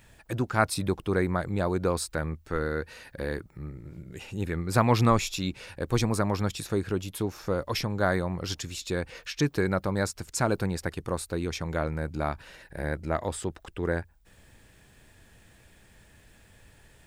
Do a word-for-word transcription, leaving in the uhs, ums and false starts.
edukacji, do której ma, miały dostęp, nie wiem, zamożności, poziomu zamożności swoich rodziców osiągają rzeczywiście szczyty, natomiast wcale to nie jest takie proste i osiągalne dla, dla osób, które